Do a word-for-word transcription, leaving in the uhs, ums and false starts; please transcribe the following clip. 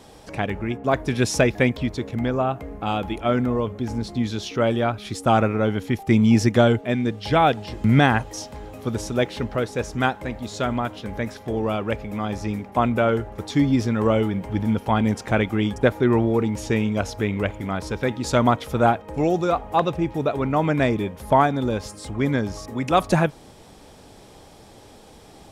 category. I'd like to just say thank you to Camilla, uh, the owner of Business News Australia. She started it over fifteen years ago. And the judge, Matt, for the selection process. Matt, thank you so much, and thanks for uh, recognizing Fundo for two years in a row in, within the finance category. It's definitely rewarding seeing us being recognized, so thank you so much for that. For all the other people that were nominated, finalists, winners, we'd love to have